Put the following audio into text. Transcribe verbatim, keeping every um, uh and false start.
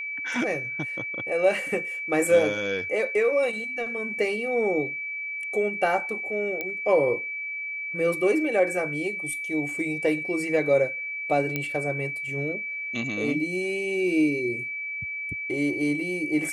É, ela, mas ah, É, eu, eu ainda mantenho contato com, ó, meus dois melhores amigos, que eu fui, tá, inclusive agora padrinho de casamento de um, uhum. ele, e- ele, eles